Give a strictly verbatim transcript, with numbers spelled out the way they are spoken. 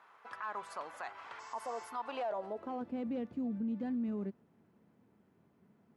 კარუსელზე. ასევე ცნობილია, რომ მოქალაქეები ერთი უბნიდან მეორე